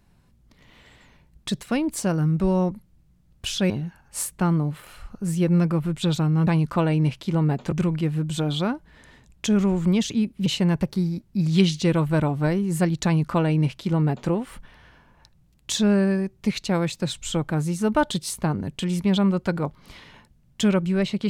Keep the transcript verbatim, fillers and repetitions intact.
Czy twoim celem było przejęcie Stanów z jednego wybrzeża na kolejnych kilometrów, drugie wybrzeże, czy również i się na takiej jeździe rowerowej, zaliczanie kolejnych kilometrów, czy ty chciałeś też przy okazji zobaczyć Stany? Czyli zmierzam do tego, czy robiłeś jakieś